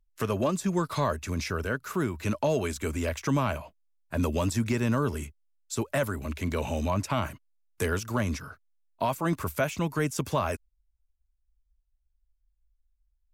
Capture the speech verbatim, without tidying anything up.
For the ones who work hard to ensure their crew can always go the extra mile, and the ones who get in early so everyone can go home on time, there's Grainger, offering professional-grade supplies